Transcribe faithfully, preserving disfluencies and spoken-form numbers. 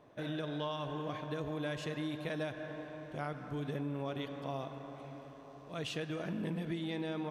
إلا الله وحده لا شريك له تعبداً ورقاً، وأشهد أن نبينا